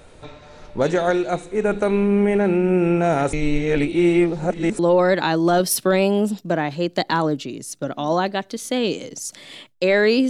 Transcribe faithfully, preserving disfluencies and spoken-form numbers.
Lord, I love springs, but I hate the allergies. But all I got to say is, Aries